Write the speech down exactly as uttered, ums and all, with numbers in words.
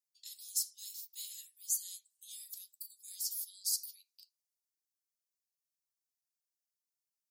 and his wife Bea reside near Vancouver's Falls Creek.